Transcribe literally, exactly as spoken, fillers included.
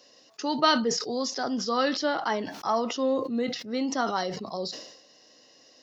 Oktober bis Ostern sollte ein Auto mit Winterreifen ausfallen.